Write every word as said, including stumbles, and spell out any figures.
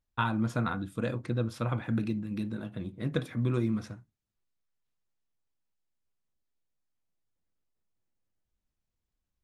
على مثلا عن الفراق وكده، بصراحة بحب جدا جدا أغانيه. أنت بتحب له إيه مثلا؟